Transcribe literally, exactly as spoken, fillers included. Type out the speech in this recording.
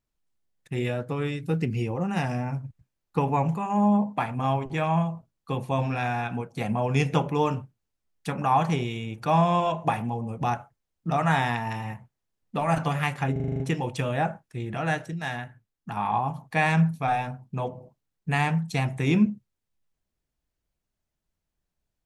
Thì ờ, tôi tôi tìm hiểu đó là cầu vồng có bảy màu, do cầu vồng là một dải màu liên tục luôn. Trong đó thì có bảy màu nổi bật. Đó là đó là tôi hay thấy trên bầu trời á, thì đó là chính là đỏ, cam, vàng, lục, lam, chàm, tím.